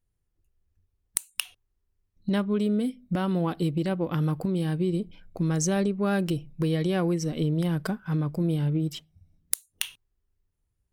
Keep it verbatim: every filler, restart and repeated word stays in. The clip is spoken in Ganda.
Nabulime baamuwa ebirabo amakumi abiri ku mazaalibwa ge bwe yali aweza emyaka amakumi abiri.